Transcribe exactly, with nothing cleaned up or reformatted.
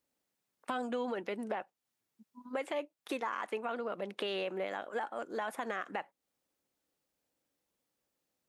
ฟังดูเหมือนเป็นแบบ ไม่ใช่กีฬาจริง ฟังดูแบบเป็นเกมเลย แล้ว แล้ว แล้วชนะแบบ